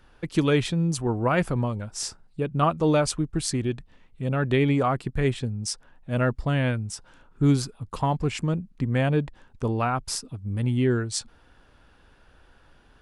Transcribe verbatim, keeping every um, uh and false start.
Speculations were rife among us, yet not the less we proceeded in our daily occupations and our plans, whose accomplishment demanded the lapse of many years.